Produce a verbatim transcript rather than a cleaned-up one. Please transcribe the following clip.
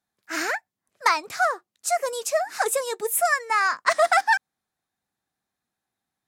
啊，馒头，这个昵称好像也不错呢。